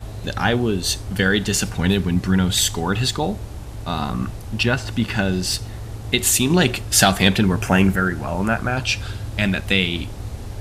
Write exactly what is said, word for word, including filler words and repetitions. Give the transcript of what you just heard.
I was very disappointed when Bruno scored his goal, um, just because it seemed like Southampton were playing very well in that match, and that they